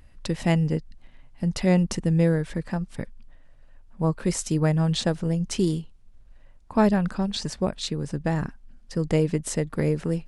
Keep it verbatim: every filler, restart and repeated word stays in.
defended, and turned to the mirror for comfort, while Christy went on shoveling tea, quite unconscious what she was about, till David said gravely,